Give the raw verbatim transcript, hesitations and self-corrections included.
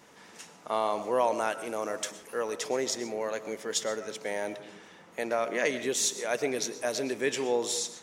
Um, we're all not, you know, in our t- early twenties anymore, like when we first started this band. And uh, yeah, you just, I think as as individuals,